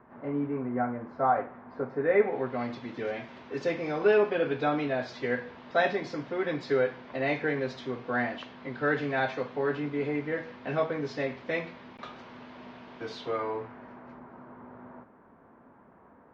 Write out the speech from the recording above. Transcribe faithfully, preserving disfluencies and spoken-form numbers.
and eating the young inside. So today what we're going to be doing is taking a little bit of a dummy nest here, planting some food into it, and anchoring this to a branch, encouraging natural foraging behavior and helping the snake think. This will